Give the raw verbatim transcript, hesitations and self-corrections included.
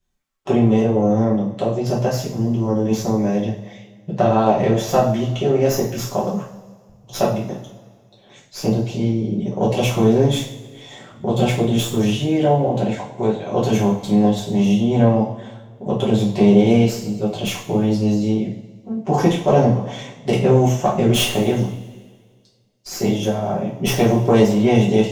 primeiro ano, talvez até segundo ano do ensino médio, eu tava, eu sabia que eu ia ser psicólogo. Sabia. Sendo que outras coisas, outras coisas surgiram, outras coisas, outras rotinas surgiram, outros interesses, outras coisas e porque, tipo, por exemplo, eu, fa- eu escrevo, seja, escrevo poesias desde